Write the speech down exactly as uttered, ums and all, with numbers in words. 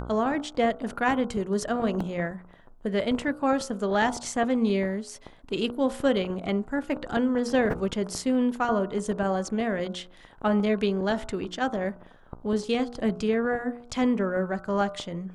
A large debt of gratitude was owing here, for the intercourse of the last seven years, the equal footing and perfect unreserve which had soon followed Isabella's marriage, on their being left to each other, was yet a dearer, tenderer recollection.